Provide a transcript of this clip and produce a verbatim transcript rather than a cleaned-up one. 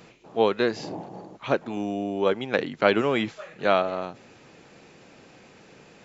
oh that's hard to I mean like If I don't know if ya